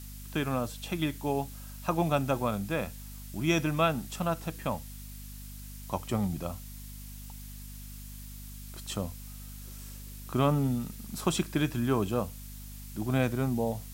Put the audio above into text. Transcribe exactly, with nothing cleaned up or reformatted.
부터 일어나서 책 읽고 학원 간다고 하는데 우리 애들만 천하태평. 걱정입니다. 그쵸. 그런 소식들이 들려오죠. 누구네 애들은 뭐